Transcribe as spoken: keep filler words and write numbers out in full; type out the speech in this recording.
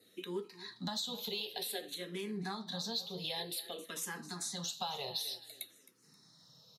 va sofrir assetjament d'altres estudiants pel passat dels seus pares.